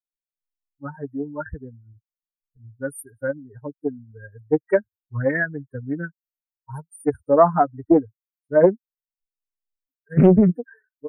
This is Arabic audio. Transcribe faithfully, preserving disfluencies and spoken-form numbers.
واحد يقوم واخد ال- بس فاهم يحط ال- الدكه وهيعمل تمرينه محدش اخترعها قبل كده، فاهم؟